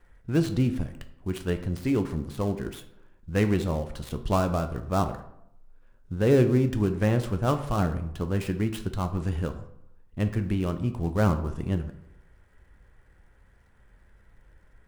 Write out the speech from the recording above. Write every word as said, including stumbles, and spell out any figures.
This defect, which they concealed from the soldiers, they resolved to supply by their valor. They agreed to advance without firing till they should reach the top of the hill, and could be on equal ground with the enemy.